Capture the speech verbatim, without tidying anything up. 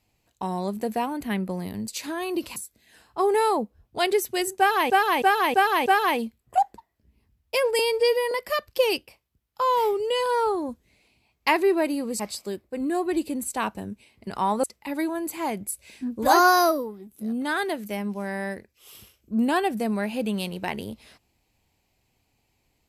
all of the Valentine balloons, trying to catch. Oh no! One just whizzed by, by, by, by, by. It landed in a cupcake. Oh no! Everybody was catch Luke, but nobody can stop him. And all of everyone's heads. Both. None of them were, none of them were hitting anybody.